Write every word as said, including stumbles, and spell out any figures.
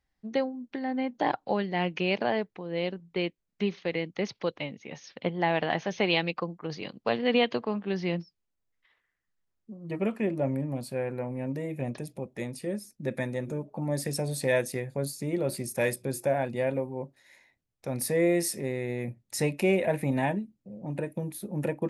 de un planeta o la guerra de poder de diferentes potencias. Es la verdad, esa sería mi conclusión. ¿Cuál sería tu conclusión? Yo creo que es la misma, o sea, la unión de diferentes potencias, dependiendo cómo es esa sociedad, si es hostil o si está dispuesta al diálogo. Entonces, eh, sé que al final un recurso, un recurso